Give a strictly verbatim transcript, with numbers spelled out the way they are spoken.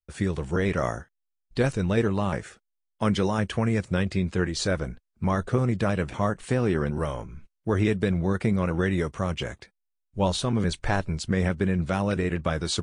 The Field of Radar. Death in later life. On July twentieth nineteen thirty-seven, Marconi died of heart failure in Rome, where he had been working on a radio project. While some of his patents may have been invalidated by the